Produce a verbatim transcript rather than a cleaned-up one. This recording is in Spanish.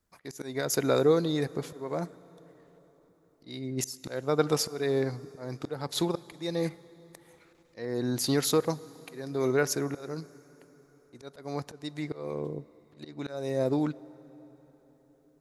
que se dedicaba a ser ladrón y después fue papá. Y la verdad trata sobre aventuras absurdas que tiene el señor Zorro queriendo volver a ser un ladrón. Y trata como esta típica película de adulto